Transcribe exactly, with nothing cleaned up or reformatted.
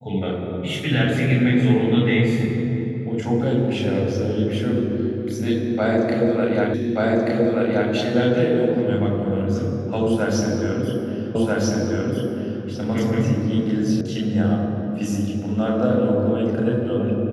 okulda. Hiçbir derse girmek zorunda değilsin. O çok garipmiş ya. Bizde öyle bir şey yok. Bizde bayat kaydılar yani bayat kaydılar yani şeylerde okumaya bakmıyorlar bizim. Havuz dersleri diyoruz. Havuz dersleri diyoruz. İşte Hı hı. matematik, İngilizce, kimya, fizik bunlarda yoklamaya dikkat etmiyorlar.